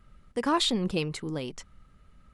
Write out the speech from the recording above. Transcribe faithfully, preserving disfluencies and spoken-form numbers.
The caution came too late.